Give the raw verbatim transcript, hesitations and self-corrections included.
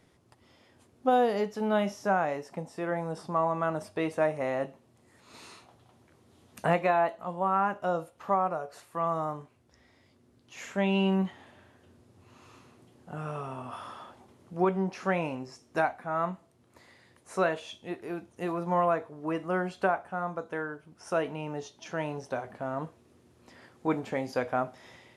But it's a nice size considering the small amount of space I had. I got a lot of products from Train, uh, wooden trains dot com slash, it, it, it was more like whittlers dot com, but their site name is trains dot com, wooden trains dot com.